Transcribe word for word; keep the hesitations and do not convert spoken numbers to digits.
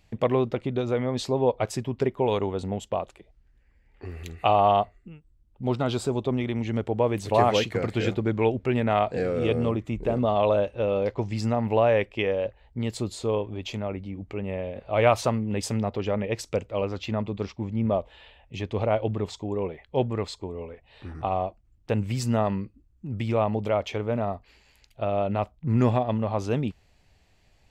Padlo taky zajímavé slovo, ať si tu trikoloru vezmou zpátky. Mm-hmm. A možná, že se o tom někdy můžeme pobavit zvlášť, vlajkách, protože jo. to by bylo úplně na jo, jo, jednolitý jo. téma, ale uh, jako význam vlajek je něco, co většina lidí úplně, a já sám nejsem na to žádný expert, ale začínám to trošku vnímat, že to hraje obrovskou roli. Obrovskou roli. Mm-hmm. A ten význam bílá, modrá, červená uh, na mnoha a mnoha zemích